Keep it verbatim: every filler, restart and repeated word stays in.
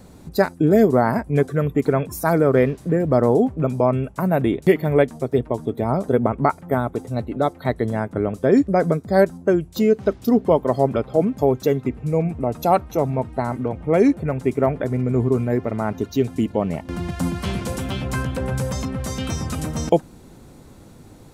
จะเลวร้ายในขนมตีกรองซาเลเรนเดบาโรดัมบอนอานาดีที่ข้างเล็กประเทศปอกตัวเจ้าตระบานบะกาไปทางจิตดับใครกันยากระลองตื้อได้บังเกิดตื่นเชี่ยตึกรูปปอกระหอมดอกทมโทเจนติดนมดอกจอดจอมหมอกตามดองพลื้ขนมตีกรองได้เป็นเมนูรุนในประมาณเจ็ดเชียงปีปอนเนี่ย